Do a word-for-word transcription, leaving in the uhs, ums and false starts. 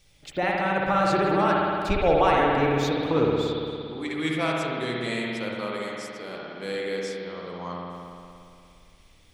It's back on a positive run. Timo Meier gave us some clues. We, we've had some good games, I thought, against uh, Vegas, you know, the one